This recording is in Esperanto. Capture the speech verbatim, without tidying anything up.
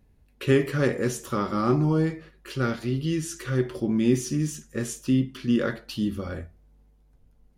Kelkaj estraranoj klarigis kaj promesis esti pli aktivaj.